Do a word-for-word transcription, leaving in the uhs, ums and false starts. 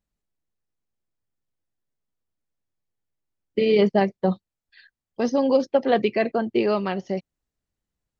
Sí, exacto. Pues un gusto platicar contigo, Marce.